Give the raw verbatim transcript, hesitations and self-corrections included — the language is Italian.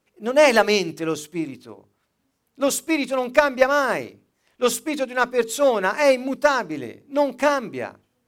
Non è la mente lo spirito. Lo spirito non cambia mai. Lo spirito di una persona è immutabile, non cambia.